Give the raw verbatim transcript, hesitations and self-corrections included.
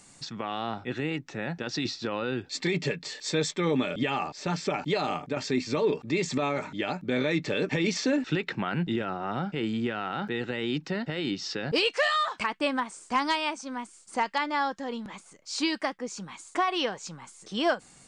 war rete, dass ich soll. Stritet, Sestome, ja. Sassa, ja, dass ich soll. Dies war, ja, bereite, heiße. Flickmann, ja, ja, bereite, heiße. Ikuyo! Tatemasu, tagayashimasu, sakana o torimasu, shūkaku shimasu, kari o shimasu, ki o